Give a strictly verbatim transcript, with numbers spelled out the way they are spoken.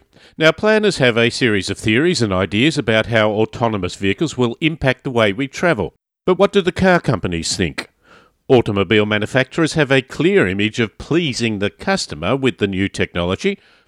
Now, planners have a series of theories and ideas about how autonomous vehicles will impact the way we travel. But what do the car companies think? Automobile manufacturers have a clear image of pleasing the customer with the new technology,